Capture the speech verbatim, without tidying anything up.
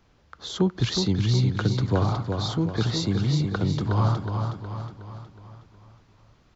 суперсемейка два, суперсемейка два.